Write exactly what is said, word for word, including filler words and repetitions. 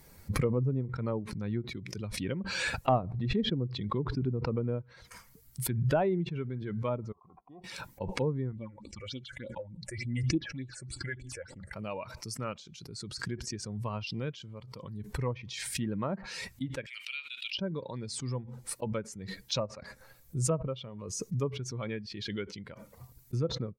prowadzeniem kanałów na YouTube dla firm. A w dzisiejszym odcinku, który notabene wydaje mi się, że będzie bardzo krótki, opowiem wam troszeczkę o tych mitycznych subskrypcjach na kanałach. To znaczy, czy te subskrypcje są ważne, czy warto o nie prosić w filmach i tak naprawdę do czego one służą w obecnych czasach. Zapraszam was do przesłuchania dzisiejszego odcinka. Zacznę od